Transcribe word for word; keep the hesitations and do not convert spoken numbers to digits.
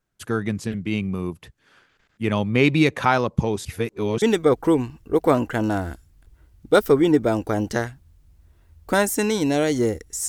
Girgensson being moved. You know, maybe a Kyle Post. Winneba Chrome, Roquan Crana, Buffer Winneba Quanta. Quansini Nara ye.